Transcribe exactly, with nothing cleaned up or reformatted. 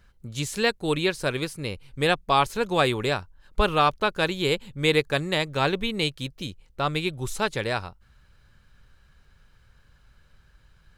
जिसलै courier service ने मेरा पार्सल गोआई ओड़ेआ पर राबता करियै मेरे कन्नै गल्ल बी नेईं कीती तां मिगी गुस्सा चढ़ेआ हा।